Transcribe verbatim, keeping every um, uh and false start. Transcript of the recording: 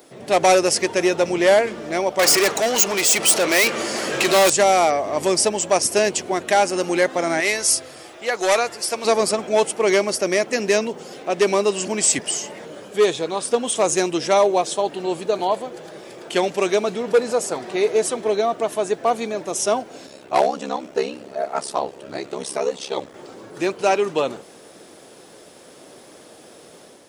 Trabalho da Secretaria da Mulher, né, uma parceria com os municípios também, que nós já avançamos bastante com a Casa da Mulher Paranaense e agora estamos avançando com outros programas também, atendendo a demanda dos municípios. Veja, nós estamos fazendo já o Asfalto Novo Vida Nova, que é um programa de urbanização, que esse é um programa para fazer pavimentação aonde não tem asfalto, né? Então estrada de chão, dentro da área urbana.